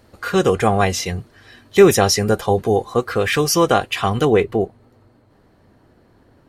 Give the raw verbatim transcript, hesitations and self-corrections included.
蝌蚪状外形，六角形的头部和可收缩的长的尾部。